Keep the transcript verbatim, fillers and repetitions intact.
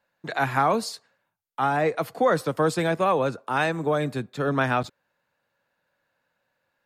a house, I, of course, the first thing I thought was, I'm going to turn my house